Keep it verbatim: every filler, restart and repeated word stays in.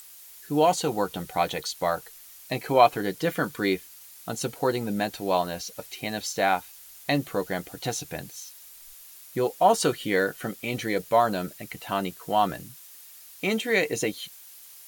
who also worked on Project Spark and co-authored a different brief on supporting the mental wellness of TANF staff and program participants. You'll also hear from Andrea Barnum and Katani Kwaman. Andrea is a